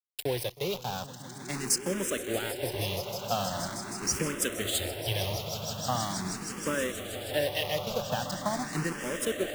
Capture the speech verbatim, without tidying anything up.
toys that they have, and it's almost like laughably uh, points of vision, you know. Um, but I, I think that that's a problem, and then also the